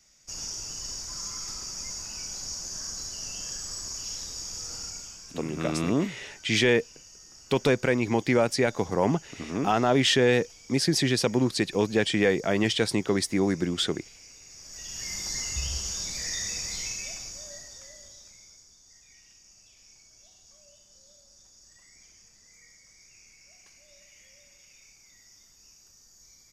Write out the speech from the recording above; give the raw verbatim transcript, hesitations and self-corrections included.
Tom Newcastle. Mm-hmm. Čiže toto je pre nich motivácia ako hrom. Mm-hmm. A navyše, myslím si, že sa budú chcieť odďačiť aj, aj nešťastníkovi Steveovi Bruceovi.